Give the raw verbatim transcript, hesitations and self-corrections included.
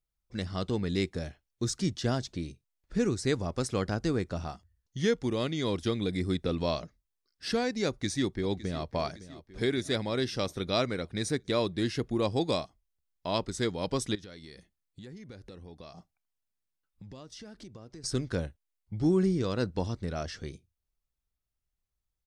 अपने हाथों में लेकर उसकी जांच की, फिर उसे वापस लौटाते हुए कहा, यह पुरानी और जंग लगी हुई तलवार शायद ही अब किसी उपयोग में आ पाए, फिर इसे हमारे शास्त्रागार में रखने से क्या उद्देश्य पूरा होगा? आप इसे वापस ले जाइए, यही बेहतर होगा। बादशाह की बातें सुनकर बूढ़ी औरत बहुत निराश हुई।